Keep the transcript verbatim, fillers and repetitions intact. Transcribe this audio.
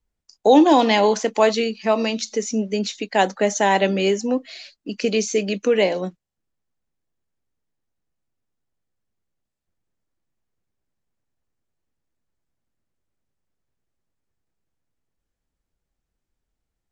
Ou não, né? Ou você pode realmente ter se identificado com essa área mesmo e querer seguir por ela.